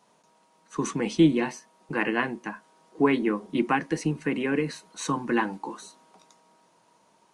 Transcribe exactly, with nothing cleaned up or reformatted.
Sus mejillas, garganta, cuello y partes inferiores son blancos.